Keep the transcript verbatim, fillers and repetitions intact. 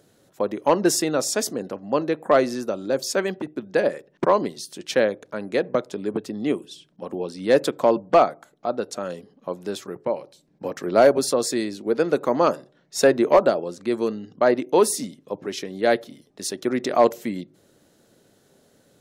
for the on-the-scene assessment of Monday crisis that left seven people dead, promised to check and get back to Liberty News, but was yet to call back at the time of this report. But reliable sources within the command said the order was given by the O C, Operation Yaki, the security outfit